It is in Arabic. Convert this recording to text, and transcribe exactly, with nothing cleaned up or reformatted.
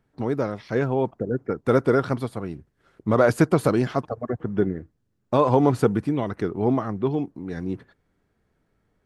موعد على الحياه هو ب تلاتة ريال خمسة وسبعين، ما بقى ستة وسبعين حتى مره في الدنيا. اه هم مثبتينه على كده، وهم عندهم يعني